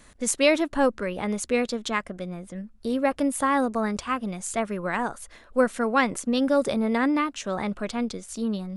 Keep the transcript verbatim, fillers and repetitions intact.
The spirit of Popery and the spirit of Jacobinism, irreconcilable antagonists everywhere else, were for once mingled in an unnatural and portentous union.